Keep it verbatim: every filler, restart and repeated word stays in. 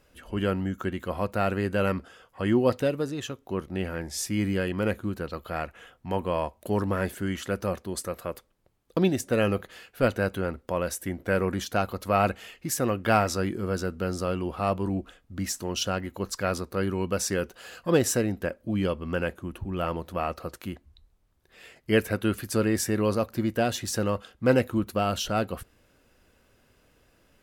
Hogyan működik a határvédelem? Ha jó a tervezés, akkor néhány szíriai menekültet akár maga a kormányfő is letartóztathat. A miniszterelnök feltehetően palesztin terroristákat vár, hiszen a gázai övezetben zajló háború biztonsági kockázatairól beszélt, amely szerinte újabb menekült hullámot válthat ki. Érthető Fico részéről az aktivitás, hiszen a menekült válság a